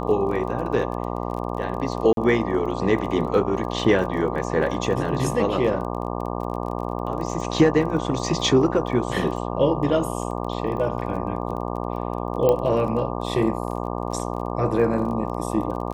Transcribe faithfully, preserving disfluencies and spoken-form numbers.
Huawei der de yani biz Huawei diyoruz, ne bileyim öbürü Kia diyor mesela, iç enerji biz de falan. Kia. Abi siz Kia demiyorsunuz, siz çığlık atıyorsunuz. O biraz şeyden kaynaklı. O alanda şey adrenalin etkisiyle.